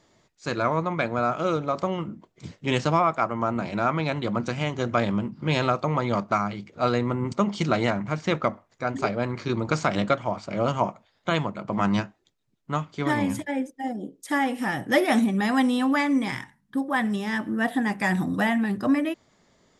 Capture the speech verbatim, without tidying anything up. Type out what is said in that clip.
เสร็จแล้วก็ต้องแบ่งเวลาเออเราต้องอยู่ในสภาพอากาศประมาณไหนนะไม่งั้นเดี๋ยวมันจะแห้งเกินไปมันไม่งั้นเราต้องมาหยอดตาอีกอะไรมันต้องคิดหลายอย่างถ้าเทียบกับการใส่แว่นคือมันก็ใส่แล้วก็ถอดใส่แล้วก็ถอดได้หมดอะประมาณเนี้ยเนาะคิดว่าใช่ไงใช่ใช่ใช่ค่ะแล้วอย่างเห็นไหมวันนี้แว่นเนี่ยทุกวันนี้วิวัฒนาการของแว่นมันก็ไม่ได้